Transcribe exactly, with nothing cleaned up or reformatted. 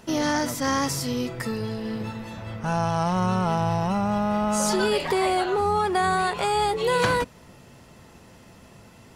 優しくしてもらえない